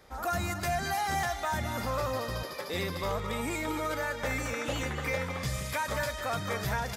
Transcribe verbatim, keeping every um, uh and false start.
कोई देले बारू हो ए बबी मोरा दिल के काजर कक